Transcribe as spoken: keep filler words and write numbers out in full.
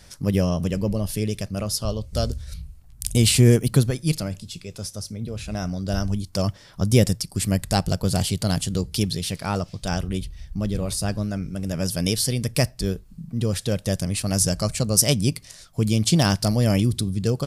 vagy a, vagy a gabonaféléket, mert azt hallottad. És így közben írtam egy kicsikét, azt, azt még gyorsan elmondanám, hogy itt a, a dietetikus meg táplálkozási tanácsadó képzések állapotáról így Magyarországon, nem megnevezve név szerint, de kettő gyors történetem is van ezzel kapcsolatban. Az egyik, hogy én csináltam olyan YouTube videókat,